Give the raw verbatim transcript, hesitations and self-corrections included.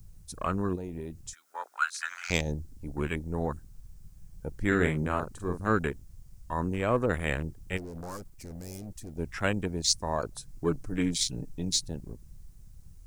unrelated to what was in hand, he would ignore, appearing not to have heard it. On the other hand, a remark germane to the trend of his thoughts would produce an instant